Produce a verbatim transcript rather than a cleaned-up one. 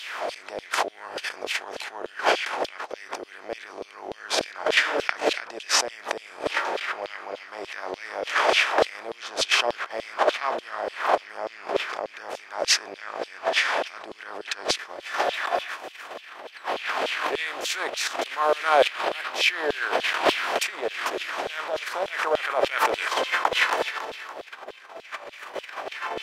nineteen ninety-four in the fourth quarter. I played through it and made it a little worse. And I, I, I did the same thing when I, when I made that layup. And it was just a sharp pain. I'll be alright. I mean, I'm, I'm definitely not sitting down. And I'll do whatever it takes to play. Game six tomorrow night. Not sure. T N T. And I'm going to wrap it up after this.